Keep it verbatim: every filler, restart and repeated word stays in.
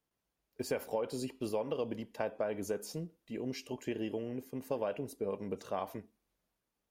Es erfreute sich besonderer Beliebtheit bei Gesetzen, die Umstrukturierungen von Verwaltungsbehörden betrafen.